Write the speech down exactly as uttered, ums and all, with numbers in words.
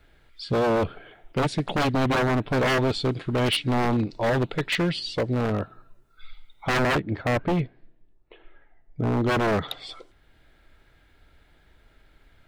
So basically maybe I want to put all this information on all the pictures, so I'm going to highlight and copy. Then I'm going to